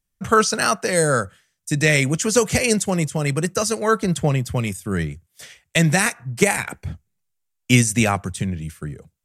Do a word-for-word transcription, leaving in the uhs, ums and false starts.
person out there today, which was okay in twenty twenty, but it doesn't work in twenty twenty-three. And that gap is the opportunity for you.